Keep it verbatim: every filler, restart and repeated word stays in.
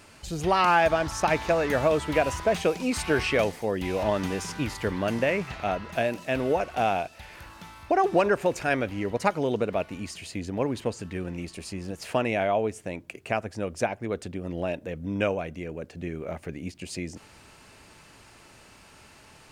This is live. I'm Cy Kellett, your host. We got a special Easter show for you on this Easter Monday, uh, and and what uh, what a wonderful time of year. We'll talk a little bit about the Easter season. What are we supposed to do in the Easter season? It's funny. I always think Catholics know exactly what to do in Lent. They have no idea what to do uh, for the Easter season.